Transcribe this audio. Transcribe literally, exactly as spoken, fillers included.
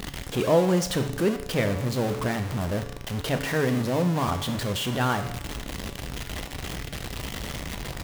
He always took good care of his old grandmother and kept her in his own lodge until she died.